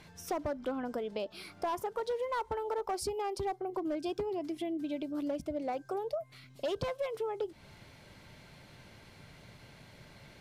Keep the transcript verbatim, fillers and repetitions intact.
शपथ ग्रहण करेंगे। तो आशा कर आपंकर क्वेश्चन आंसर आपको मिल जाए। जदि फ्रेंड वीडियो भल लगे तेज लाइक करूँ। यही टाइप इनफॉर्मेटिव